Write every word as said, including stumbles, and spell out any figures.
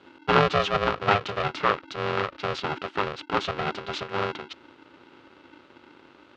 Abilities when not mentally attacked and act in self-defense, plus a at a disadvantage.